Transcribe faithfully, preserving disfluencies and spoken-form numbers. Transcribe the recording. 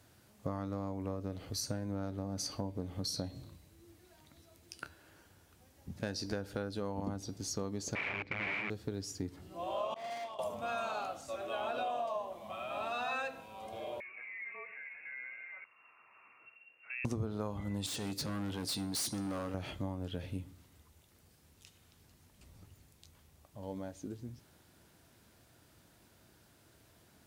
وعلى أولاد الحسین و علی اصحاب الحسین. تجدید در فرج آقا حضرت صاحب صلوات بفرستید. اللهم صل علی محمد. اعوذ بالله من الشیطان الرجیم. بسم الله الرحمن الرحیم. آقا مسعود